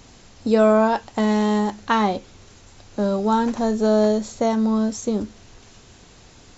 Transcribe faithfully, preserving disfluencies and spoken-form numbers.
Your uh, I uh, want the same thing.